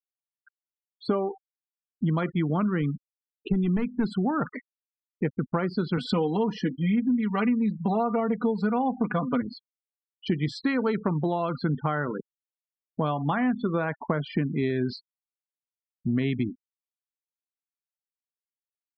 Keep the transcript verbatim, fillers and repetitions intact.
So you might be wondering, can you make this work? If the prices are so low, should you even be writing these blog articles at all for companies? Should you stay away from blogs entirely? Well, my answer to that question is maybe.